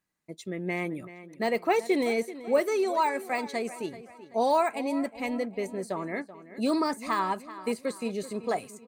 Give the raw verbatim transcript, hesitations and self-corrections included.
Management manual. Now, the question is, whether you are a franchisee or an independent business owner, you must have these procedures in place.